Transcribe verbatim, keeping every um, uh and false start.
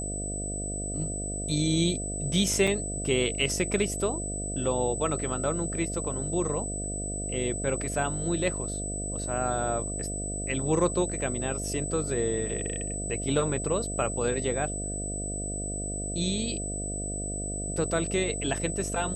Y dicen que ese Cristo, lo bueno, que mandaron un Cristo con un burro, eh, pero que estaba muy lejos. O sea, el burro tuvo que caminar cientos de, de kilómetros para poder llegar. Y total que la gente estaba